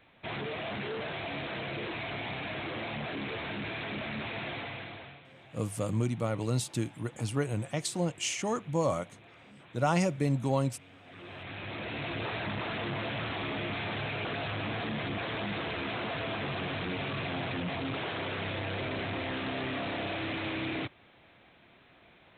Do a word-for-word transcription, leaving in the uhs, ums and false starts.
of uh, Moody Bible Institute has written an excellent short book that I have been going through.